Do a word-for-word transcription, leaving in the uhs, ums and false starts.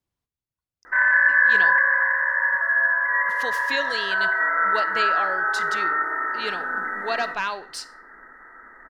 you know, fulfilling what they are to do. You know, what about